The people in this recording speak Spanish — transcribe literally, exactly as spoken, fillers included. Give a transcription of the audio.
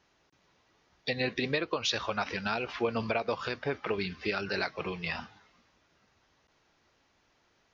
En el primer Consejo Nacional fue nombrado jefe provincial de La Coruña.